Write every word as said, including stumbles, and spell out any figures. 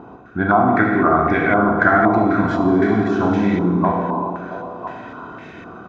Le navi catturate erano cariche di considerevoli somme in oro.